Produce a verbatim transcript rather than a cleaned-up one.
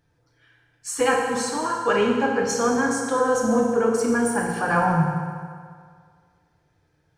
Se acusó a cuarenta personas, todas muy próximas al faraón.